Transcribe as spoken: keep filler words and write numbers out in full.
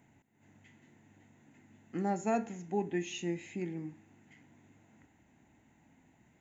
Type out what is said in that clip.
назад в будущее фильм